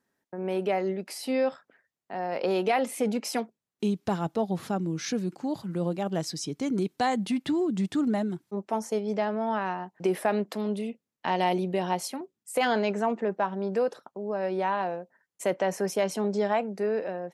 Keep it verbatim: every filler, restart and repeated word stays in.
mais égale luxure euh, et égale séduction. Et par rapport aux femmes aux cheveux courts, le regard de la société n'est pas du tout, du tout le même. On pense évidemment à des femmes tondues à la Libération. C'est un exemple parmi d'autres où il euh, y a euh, cette association directe de euh,